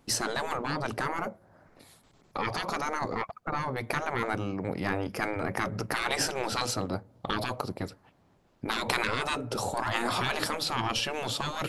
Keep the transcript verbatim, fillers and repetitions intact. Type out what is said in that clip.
يسلموا لبعض الكاميرا. اعتقد انا اعتقد هو بيتكلم عن الم... يعني كان كان كواليس المسلسل ده، اعتقد كده انه كان عدد خرافي، يعني حوالي خمسة وعشرين مصور